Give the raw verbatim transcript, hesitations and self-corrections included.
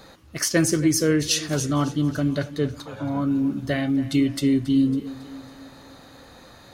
Extensive research has not been conducted on them due to being